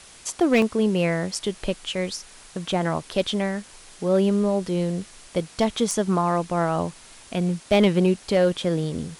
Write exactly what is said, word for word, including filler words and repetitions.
Against the wrinkly mirror stood pictures of General Kitchener, William Muldoon, the Duchess of Marlborough, and Benvenuto Cellini.